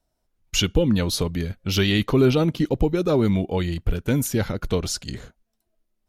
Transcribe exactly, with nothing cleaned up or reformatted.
Przypomniał sobie, że jej koleżanki opowiadały mu o jej pretensjach aktorskich.